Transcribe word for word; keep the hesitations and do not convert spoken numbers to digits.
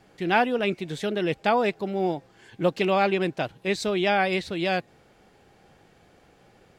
La institución del Estado es como lo que lo va a alimentar. Eso ya, eso ya